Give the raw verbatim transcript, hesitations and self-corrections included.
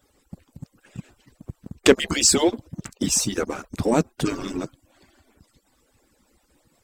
Camille Brissot, ici là-bas, droite.